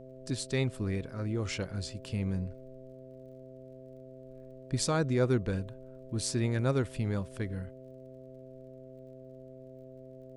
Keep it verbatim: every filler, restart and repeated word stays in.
disdainfully at Alyosha as he came in. Beside the other bed was sitting another female figure.